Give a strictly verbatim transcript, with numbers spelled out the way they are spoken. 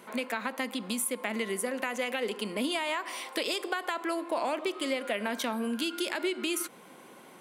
ने कहा था कि बीस से पहले रिजल्ट आ जाएगा, लेकिन नहीं आया। तो एक बात आप लोगों को और भी क्लियर करना चाहूँगी कि अभी बीस